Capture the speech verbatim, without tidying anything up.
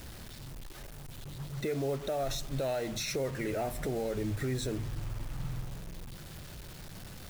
Demotas died shortly afterward in prison.